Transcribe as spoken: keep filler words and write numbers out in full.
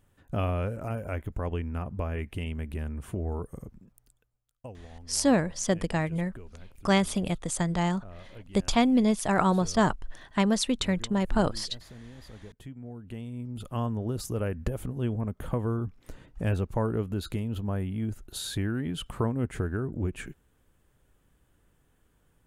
Uh, I, I could probably not buy a game again for uh, a long while. Sir, said the gardener, glancing at the sundial, uh, again, the ten minutes are almost so up. I must return to my post. S N E S, I've got two more games on the list that I definitely want to cover as a part of this Games of My Youth series. Chrono Trigger, which